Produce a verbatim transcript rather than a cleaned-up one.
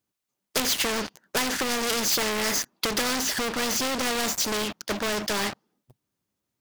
It's true, life really is generous to those who pursue their destiny, the boy thought.